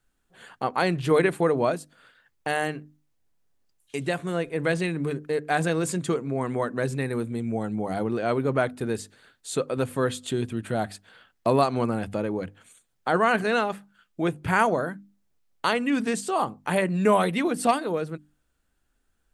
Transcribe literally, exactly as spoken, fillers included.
Um, I enjoyed it for what it was, and it definitely like it resonated with it, as I listened to it more and more. It resonated with me more and more. I would I would go back to this so the first two three tracks a lot more than I thought it would. Ironically enough, with Power, I knew this song. I had no idea what song it was when